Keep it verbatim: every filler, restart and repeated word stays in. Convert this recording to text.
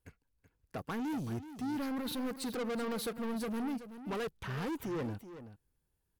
तपाईले यति राम्रोसँग चित्र बनाउन सक्नुहुन्छ भन्ने मलाई थाहै थिएन।